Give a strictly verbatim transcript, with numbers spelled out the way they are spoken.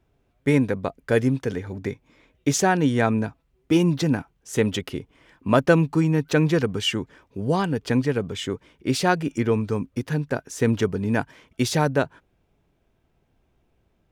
ꯄꯦꯟꯗꯕ ꯀꯔꯤꯝꯇ ꯂꯩꯍꯧꯗꯦ꯫ ꯏꯁꯥꯅ ꯌꯥꯝꯅ ꯄꯦꯟꯖꯅ ꯁꯦꯝꯖꯈꯤ꯫ ꯃꯇꯝ ꯀꯨꯏꯅ ꯆꯪꯖꯔꯕꯁꯨ ꯋꯥꯅ ꯆꯪꯖꯔꯕꯁꯨ ꯏꯁꯥꯒꯤ ꯏꯔꯣꯝꯗꯣꯝ ꯏꯊꯟꯇ ꯁꯦꯝꯖꯕꯅꯤꯅ ꯏꯁꯥꯗ